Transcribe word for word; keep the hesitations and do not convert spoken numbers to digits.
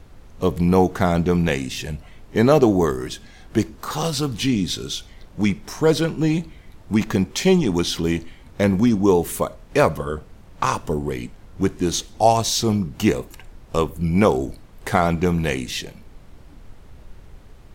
of no condemnation. In other words, because of Jesus, we presently, we continuously, and we will forever operate with this awesome gift of no condemnation.